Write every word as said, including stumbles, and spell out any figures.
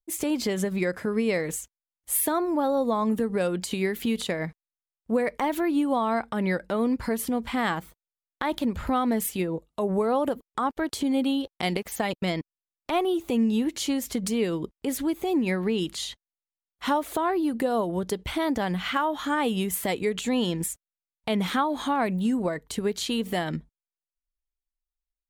stages of your careers, some well along the road to your future. Wherever you are on your own personal path, I can promise you a world of opportunity and excitement. Anything you choose to do is within your reach. How far you go will depend on how high you set your dreams and how hard you work to achieve them.